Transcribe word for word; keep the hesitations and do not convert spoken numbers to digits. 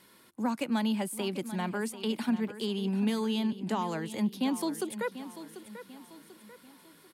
Rocket Money has saved its members eight hundred eighty million dollars in canceled subscriptions.